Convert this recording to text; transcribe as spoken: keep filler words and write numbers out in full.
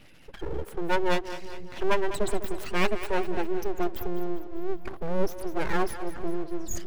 Von daher kann man natürlich jetzt die Frage stellen dahinter setzen, wie groß diese Auswirkungen dieses